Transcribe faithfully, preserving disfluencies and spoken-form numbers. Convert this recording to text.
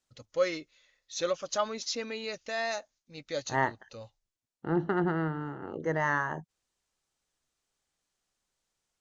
Poi se lo facciamo insieme io e te, mi piace Eh. tutto. Grazie.